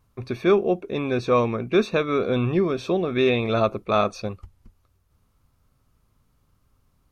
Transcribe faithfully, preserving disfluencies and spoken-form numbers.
te veel op in de zomer, dus hebben we een nieuwe zonnewering laten plaatsen.